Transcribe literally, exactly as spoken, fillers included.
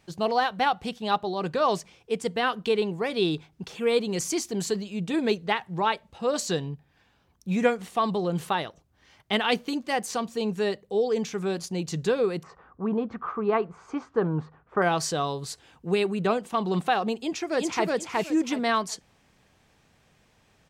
It's not about picking up a lot of girls. It's about getting ready and creating a system so that you do meet that right person. You don't fumble and fail. And I think that's something that all introverts need to do. It's we need to create systems for ourselves where we don't fumble and fail. I mean, introverts, introverts have, have huge have... amounts